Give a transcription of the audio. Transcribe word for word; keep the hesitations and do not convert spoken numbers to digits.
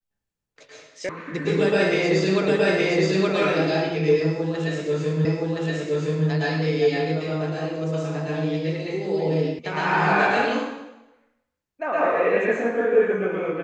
Discúlpame, discúlpame, soy gordita y que te veo con la situación, me con la situación mental de que alguien te va a matar y tú vas a matar y el que te tuvo, el... ¿Estás matando? No, ese es el